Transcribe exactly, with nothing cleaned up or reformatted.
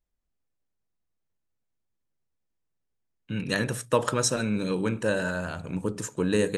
مم. يعني انت في الطبخ مثلا وانت ما كنت في كلية